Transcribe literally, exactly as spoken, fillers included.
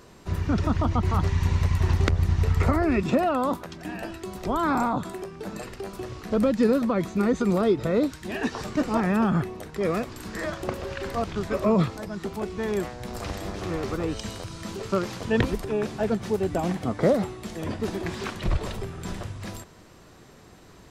Carnage Hill? Wow! I bet you this bike's nice and light, hey? Yeah. Oh yeah. Okay, what? Oh. I want to put the uh, brake. Sorry, let me, uh, I can put it down. Okay. Uh,